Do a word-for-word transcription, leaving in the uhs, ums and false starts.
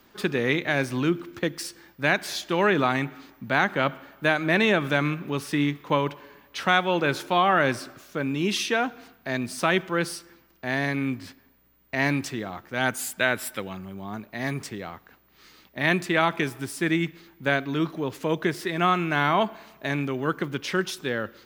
today, as Luke picks that storyline back up, that many of them will see, quote, traveled as far as Phoenicia and Cyprus and Antioch. That's, that's the one we want, Antioch. Antioch is the city that Luke will focus in on now, and the work of the church there